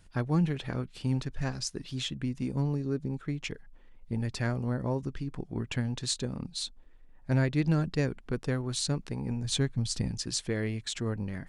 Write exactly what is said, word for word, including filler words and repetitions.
I wondered how it came to pass that he should be the only living creature in a town where all the people were turned to stones, and I did not doubt but there was something in the circumstances very extraordinary.